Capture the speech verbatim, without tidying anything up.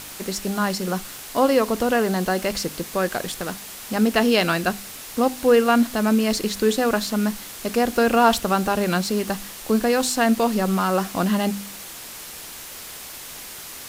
tietysti naisilla, oli joko todellinen tai keksitty poikaystävä. Ja mitä hienointa, loppuillan tämä mies istui seurassamme ja kertoi raastavan tarinan siitä, kuinka jossain Pohjanmaalla on hänen